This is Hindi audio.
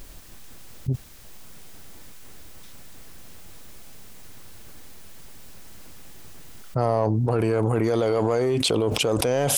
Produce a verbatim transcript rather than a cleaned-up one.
हाँ, बढ़िया बढ़िया लगा भाई। चलो अब चलते हैं,